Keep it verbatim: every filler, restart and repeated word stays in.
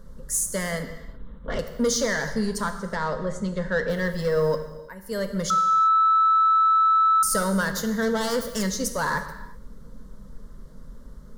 extent, like Mishara, who you talked about, listening to her interview, I feel like Mishara so much in her life, and she's Black.